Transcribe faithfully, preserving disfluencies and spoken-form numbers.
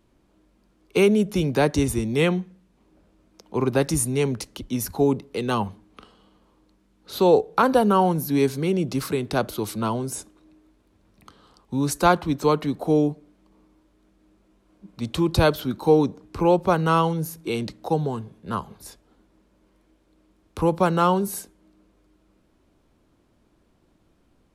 anything that has a name or that is named is called a noun. So under nouns, we have many different types of nouns. We will start with what we call the two types we call proper nouns and common nouns. Proper nouns